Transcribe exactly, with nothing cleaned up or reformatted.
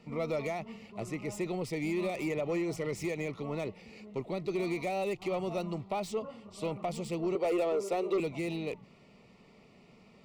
un rato acá, así que sé cómo se vibra y el apoyo que se recibe a nivel comunal. Por cuanto creo que cada vez que vamos dando un paso, son pasos seguros para ir avanzando lo que es el